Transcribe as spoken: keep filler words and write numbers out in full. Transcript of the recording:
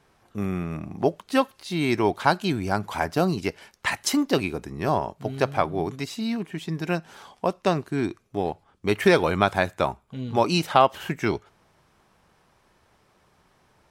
음, 목적지로 가기 위한 과정이 이제 다층적이거든요. 복잡하고. 음. 근데 씨이오 출신들은 어떤 그 뭐 매출액 얼마 달성, 음. 뭐 이 사업 수주